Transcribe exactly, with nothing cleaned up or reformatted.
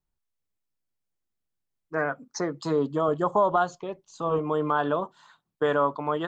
Eh, sí, sí, yo, yo juego básquet, soy muy malo, pero como yo